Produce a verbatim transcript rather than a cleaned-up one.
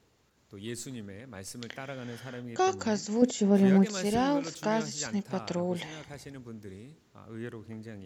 Как озвучивали материал «Сказочный патруль».